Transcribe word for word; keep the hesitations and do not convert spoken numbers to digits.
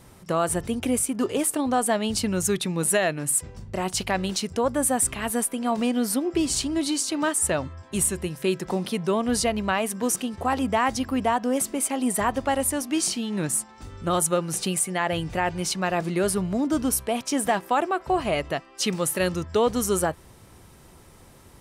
A idosa tem crescido estrondosamente nos últimos anos. Praticamente todas as casas têm ao menos um bichinho de estimação. Isso tem feito com que donos de animais busquem qualidade e cuidado especializado para seus bichinhos. Nós vamos te ensinar a entrar neste maravilhoso mundo dos pets da forma correta, te mostrando todos os